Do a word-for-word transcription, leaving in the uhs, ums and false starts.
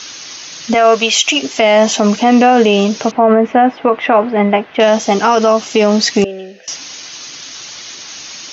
There will be street fairs from Campbell Lane, performances, workshops and lectures, and outdoor film screenings.